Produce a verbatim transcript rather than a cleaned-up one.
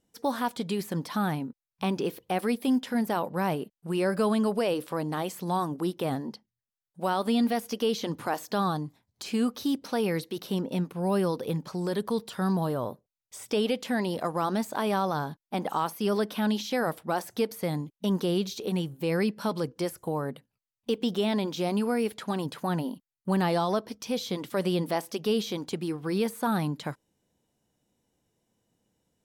We'll have to do some time, and if everything turns out right, we are going away for a nice long weekend." While the investigation pressed on, two key players became embroiled in political turmoil. State Attorney Aramis Ayala and Osceola County Sheriff Russ Gibson engaged in a very public discord. It began in January of twenty twenty, when Ayala petitioned for the investigation to be reassigned to her.